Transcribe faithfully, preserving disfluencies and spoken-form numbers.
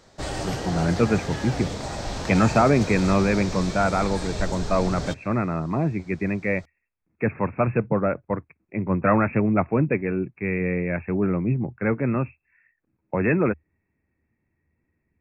los fundamentos de su oficio, que no saben que no deben contar algo que les ha contado una persona nada más y que tienen que, que esforzarse por, por encontrar una segunda fuente que, que asegure lo mismo. Creo que nos, oyéndoles